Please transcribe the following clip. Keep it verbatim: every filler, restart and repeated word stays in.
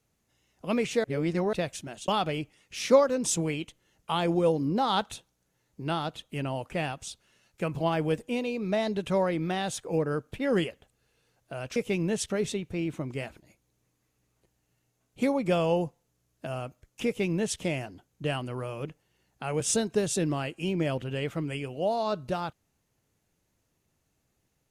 Let me share you either text message. Bobby, short and sweet, I will not, not in all caps, comply with any mandatory mask order, period. Uh, kicking this Tracy P. from Gaffney. Here we go, uh, kicking this can down the road. I was sent this in my email today from the law dot